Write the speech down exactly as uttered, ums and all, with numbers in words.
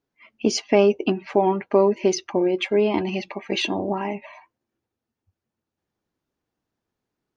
His faith informed both his poetry and his professional life.